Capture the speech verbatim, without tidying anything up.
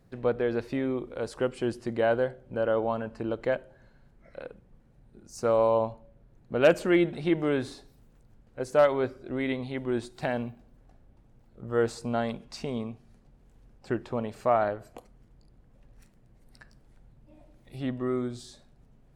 But there's a few uh, scriptures together that I wanted to look at. Uh, so, but let's read Hebrews. Let's start with reading Hebrews ten, verse nineteen through twenty-five. Hebrews